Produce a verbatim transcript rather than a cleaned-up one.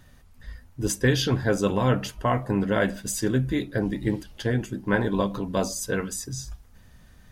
The station has a large park-and-ride facility and the interchange with many local bus services.